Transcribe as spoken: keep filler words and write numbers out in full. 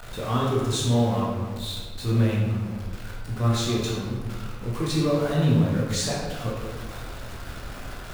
So either of the small islands to the mainland, the glacier tongue, or pretty well anywhere except Hook.